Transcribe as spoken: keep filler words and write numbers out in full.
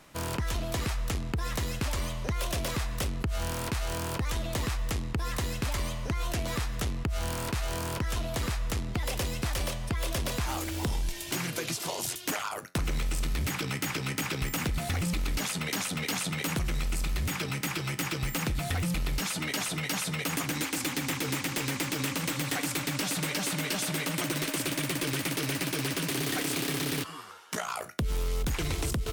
Proud.